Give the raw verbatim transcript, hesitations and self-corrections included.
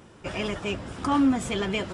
Elle était comme c'est la verre.